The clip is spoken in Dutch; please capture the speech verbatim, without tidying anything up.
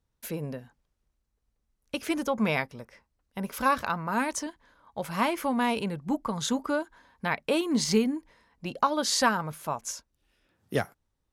vinden. Ik vind het opmerkelijk en ik vraag aan Maarten of hij voor mij in het boek kan zoeken naar één zin die alles samenvat. Ja,